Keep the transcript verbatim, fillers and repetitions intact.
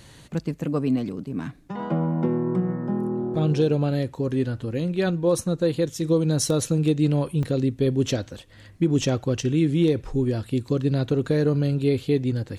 protiv trgovine ljudima. Panđe Romane koordinator Engjan, Bosnata i Hercegovina saslengedino inkalipe bučatar. Bi bučako ačili vije puvjak i koordinator Kajro Menge hedinata